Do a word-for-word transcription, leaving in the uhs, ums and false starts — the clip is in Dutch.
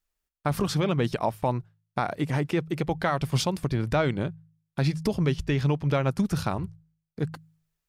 hij vroeg zich wel een beetje af van... Uh, ik, ik, heb, ik heb ook kaarten voor Zandvoort in de Duinen. Hij ziet er toch een beetje tegenop om daar naartoe te gaan. Ik,